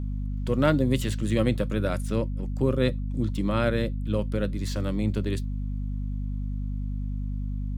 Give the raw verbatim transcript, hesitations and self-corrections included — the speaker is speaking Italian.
Tornando invece esclusivamente a Predazzo, occorre ultimare l'opera di risanamento delle